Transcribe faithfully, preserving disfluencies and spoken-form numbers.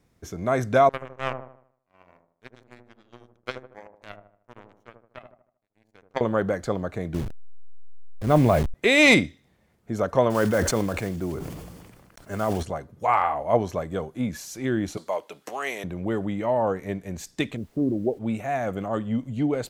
It's a nice dollar. Call him right back, tell him I can't do it. And I'm like, E! He's like, call him right back, tell him I can't do it. And I was like, wow. I was like, yo, he's serious about the brand and where we are and, and sticking true to what we have and our U- U.S.